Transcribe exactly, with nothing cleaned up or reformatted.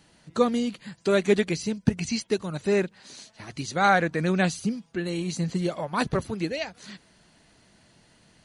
cómic, todo aquello que siempre quisiste conocer, atisbar o tener una simple y sencilla o más profunda idea.